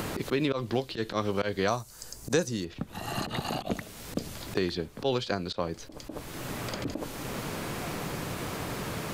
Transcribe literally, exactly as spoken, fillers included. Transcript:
Ik weet niet welk blokje ik kan gebruiken, ja. Dit hier. Deze, polished andesite.